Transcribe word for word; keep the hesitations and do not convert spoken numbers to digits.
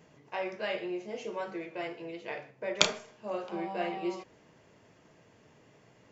I reply in English then she want to reply in English right pressure her to reply in English